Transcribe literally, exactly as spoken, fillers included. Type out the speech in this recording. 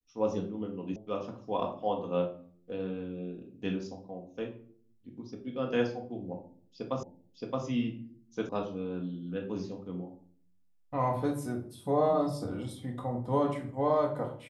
choisir nous-mêmes nos décisions, à chaque fois apprendre euh, des leçons qu'on fait. Du coup, c'est plutôt intéressant pour moi. Je sais pas, je sais pas si c'est la même position que moi. En fait, cette fois, c'est- je suis comme toi, tu vois, car tu